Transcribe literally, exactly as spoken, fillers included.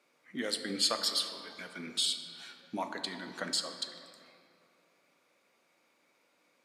He has been successful in events, marketing and consulting.